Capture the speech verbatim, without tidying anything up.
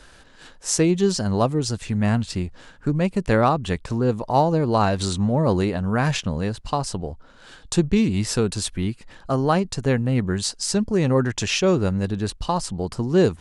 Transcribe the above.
Sages and lovers of humanity who make it their object to live all their lives as morally and rationally as possible, to be, so to speak, a light to their neighbors simply in order to show them that it is possible to live